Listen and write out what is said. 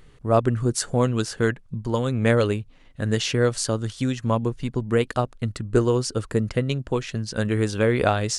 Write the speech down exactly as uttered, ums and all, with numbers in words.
Robin Hood's horn was heard blowing merrily, and the sheriff saw the huge mob of people break up into billows of contending portions under his very eyes.